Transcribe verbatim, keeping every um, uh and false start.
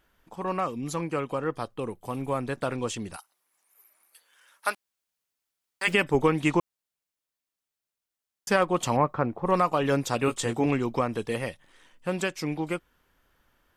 코로나 음성 결과를 받도록 권고한 데 따른 것입니다. 한 세계보건기구 세하고 정확한 코로나 관련 자료 제공을 요구한 데 대해 현재 중국의